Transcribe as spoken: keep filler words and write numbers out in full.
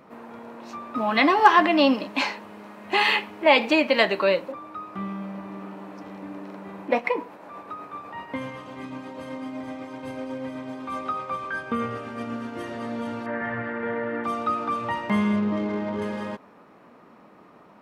මොනනව අහගෙන ඉන්නේ. ලැජ්ජ හිතලාද කොහෙද? දැක්කද?